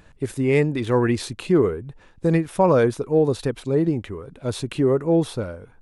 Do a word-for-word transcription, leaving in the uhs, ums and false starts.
If the end is already secured, then it follows that all the steps leading to it are secured also.